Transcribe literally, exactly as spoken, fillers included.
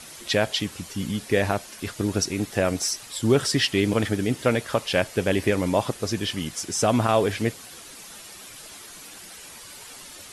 ChatGPT eingegeben hat, ich brauche ein internes Suchsystem, wo ich mit dem Intranet kann chatten, welche Firmen machen das in der Schweiz. Somehow ist mit